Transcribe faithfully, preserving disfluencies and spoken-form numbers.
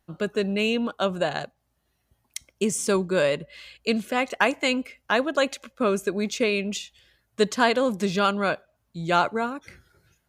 but the name of that is so good. In fact, I think I would like to propose that we change the title of the genre yacht rock